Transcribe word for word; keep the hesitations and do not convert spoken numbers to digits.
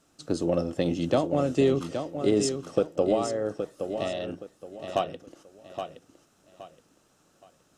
because one of the things you don't want to do is clip the wire and cut it. Cut it.